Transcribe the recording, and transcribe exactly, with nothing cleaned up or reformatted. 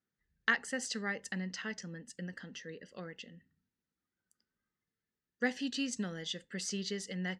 Access to rights and entitlements in the country of origin. Refugees' knowledge of procedures in their